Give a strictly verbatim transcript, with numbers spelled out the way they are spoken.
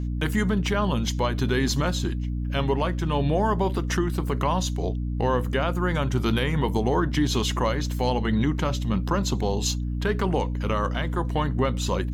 If you've been challenged by today's message and would like to know more about the truth of the gospel or of gathering unto the name of the Lord Jesus Christ following New Testament principles, take a look at our Anchor Point website